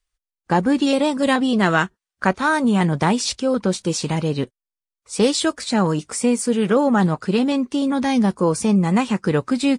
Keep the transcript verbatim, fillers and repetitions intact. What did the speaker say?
ガブリエレ・グラビーナは、カターニアの大司教として知られる。聖職者を育成するローマのクレメンティーノ大学をせんななひゃくろくじゅう